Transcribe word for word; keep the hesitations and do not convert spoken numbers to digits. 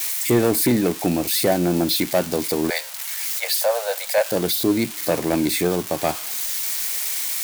Era el fill del comerciant emancipat del Tauler i estava dedicat a l'estudi per la missió del papà.